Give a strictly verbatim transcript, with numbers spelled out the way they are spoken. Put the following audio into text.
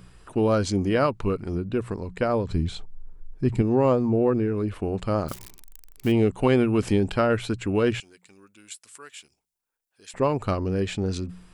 equalizing the output in the different localities, it can run more nearly full time. Being acquainted with the entire situation, it can reduce the friction. A strong combination has a